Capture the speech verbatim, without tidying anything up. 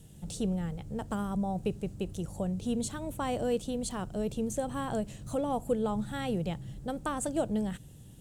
ทีมงานเนี่ยตามองปิบปิบปิบกี่คนทีมช่างไฟเอ่ยทีมฉากเอ่ยทีมเสื้อผ้าเอ่ยเขารอคุณร้องไห้อยู่เนี่ยน้ำตาสักหยดนึงอะ